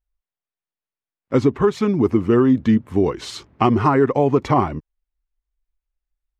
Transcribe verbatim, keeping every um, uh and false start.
As a person with a very deep voice, I'm hired all the time